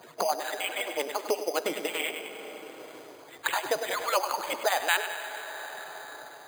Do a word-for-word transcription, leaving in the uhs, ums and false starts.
ก่อนหน้านี้ไม่เห็นทำตัวปกติดีใครจะไปรู้เราว่าเขาคิดแบบนั้น